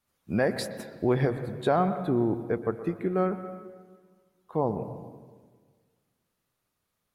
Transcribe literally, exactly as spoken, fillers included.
Next, we have to jump to a particular column.